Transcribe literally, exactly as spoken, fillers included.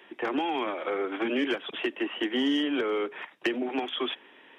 clairement euh, venu de la société civile, euh, des mouvements sociaux